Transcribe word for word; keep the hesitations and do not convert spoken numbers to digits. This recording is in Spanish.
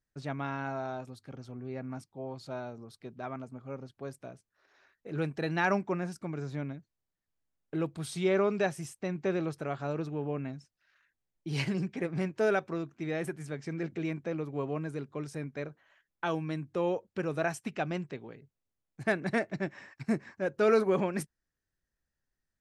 las llamadas, los que resolvían más cosas, los que daban las mejores respuestas. Eh, lo entrenaron con esas conversaciones, lo pusieron de asistente de los trabajadores huevones, y el incremento de la productividad y satisfacción del cliente de los huevones del call center aumentó, pero drásticamente, güey. Todos los huevones